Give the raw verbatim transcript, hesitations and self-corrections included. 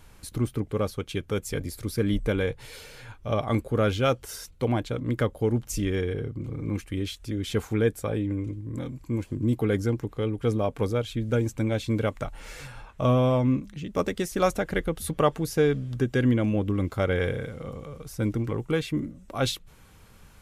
distrus structura societății, a distrus elitele, a încurajat tocmai acea mică corupție, nu știu, ești șefuleț, ai, nu știu, micul exemplu că lucrezi la Aprozar și dai în stânga și în dreapta. Uh, și toate chestiile astea cred că suprapuse determină modul în care uh, se întâmplă lucrurile și aș